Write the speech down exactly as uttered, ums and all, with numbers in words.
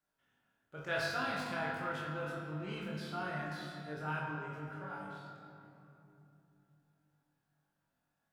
But that science type person doesn't believe in science as I believe in Christ.